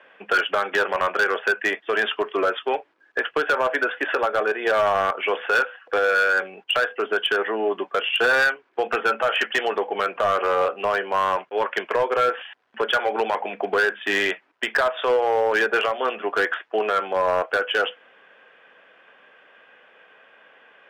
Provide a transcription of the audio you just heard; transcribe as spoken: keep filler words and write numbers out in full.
între Jdan German, Andrei Rosetti, Sorin Scurtulescu. Expoziția va fi deschisă la Galeria Josef pe șaisprezece rue Duperce. Vom prezenta și primul documentar Noima Work in Progress. Făceam o glumă acum cu băieții. Picasso e deja mândru că expunem pe aceeași